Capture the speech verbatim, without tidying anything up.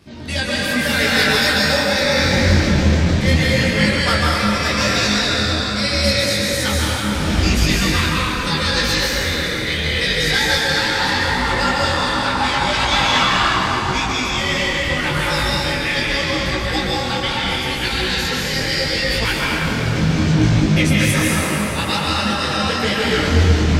Este